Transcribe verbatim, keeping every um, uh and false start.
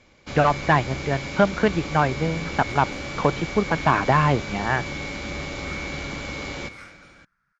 ยอมจ่ายเงินเดือนเพิ่มขึ้นอีกหน่อยนึงสำหรับคนที่พูดภาษาได้อย่างเงี้ย